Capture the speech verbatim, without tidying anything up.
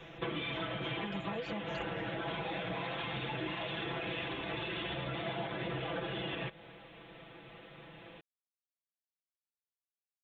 Давай завтра.